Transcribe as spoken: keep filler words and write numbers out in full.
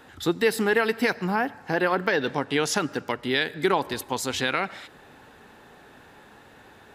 Så det som er realiteten her, her er Arbeiderpartiet og Senterpartiet gratispassasjerer